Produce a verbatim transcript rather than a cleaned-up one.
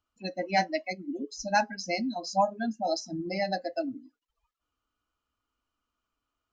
El secretariat d'aquest grup serà present als òrgans de l'Assemblea de Catalunya.